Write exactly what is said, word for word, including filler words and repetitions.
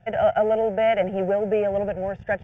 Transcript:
a, a little bit, and he will be a little bit more stretched